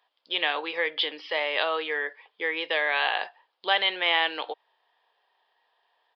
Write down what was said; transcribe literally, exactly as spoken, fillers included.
you know, we heard Jim say, oh, you're you're either a Lenin man or